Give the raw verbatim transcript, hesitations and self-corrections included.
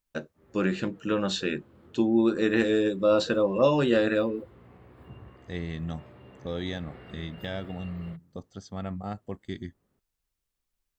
Por ejemplo, no sé, tú eres, vas a ser abogado, ya eres abogado. Eh, no, todavía no. Eh, ya como en dos, tres semanas más, porque